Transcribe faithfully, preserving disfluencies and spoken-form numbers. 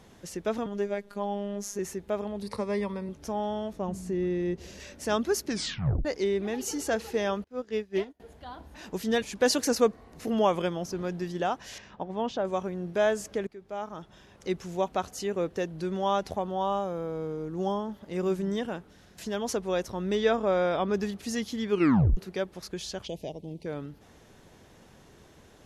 C'est pas vraiment des vacances et c'est pas vraiment du travail en même temps. Enfin, c'est, c'est un peu spécial. Et même si ça fait un peu rêver, au final, je suis pas sûre que ça soit pour moi vraiment ce mode de vie-là. En revanche, avoir une base quelque part et pouvoir partir euh, peut-être deux mois, trois mois euh, loin et revenir, finalement, ça pourrait être un meilleur, euh, un mode de vie plus équilibré. En tout cas, pour ce que je cherche à faire. Donc, euh,